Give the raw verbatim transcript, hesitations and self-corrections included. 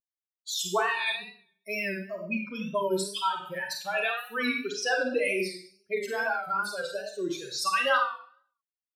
swag, and a weekly bonus podcast. Try it out free for seven days. Patreon dot com slash that story share. Sign up.